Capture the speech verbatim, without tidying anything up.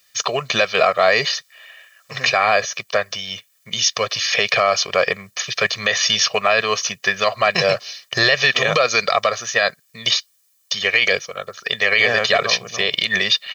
das Grundlevel erreicht. Und mhm. klar, es gibt dann die im E-Sport die Fakers oder im Fußball die Messis, Ronaldos, die, die noch mal eine Level drüber ja. sind, aber das ist ja nicht die Regel, sondern das in der Regel ja, sind die genau, alle schon genau. sehr ähnlich.